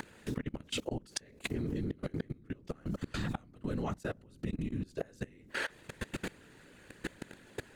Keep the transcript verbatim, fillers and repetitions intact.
pretty much old tech in, in, in real time. Um, but when WhatsApp was being used as a